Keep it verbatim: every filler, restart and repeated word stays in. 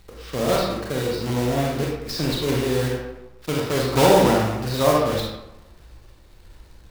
for us because, number one, since we're here for the first go-around, this is our first